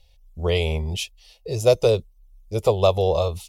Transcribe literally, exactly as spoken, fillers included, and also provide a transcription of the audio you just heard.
range. Is that the is that the level of